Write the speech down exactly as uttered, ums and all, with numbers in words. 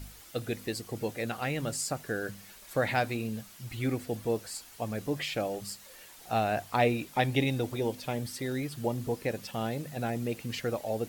a good physical book. And I am a sucker for having beautiful books on my bookshelves. Uh, I, I'm getting the Wheel of Time series, one book at a time, and I'm making sure that all the